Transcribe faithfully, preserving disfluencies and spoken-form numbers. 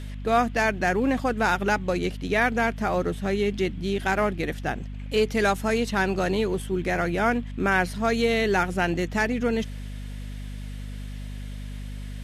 گاه در درون خود و اغلب با یکدیگر در تعارضهای جدی قرار گرفتند. ائتلاف‌های چندگانه اصولگرایان مرزهای لغزنده تری رو نشون